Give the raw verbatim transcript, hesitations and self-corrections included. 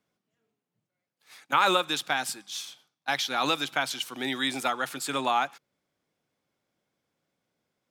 Now, I love this passage. Actually, I love this passage for many reasons. I reference it a lot.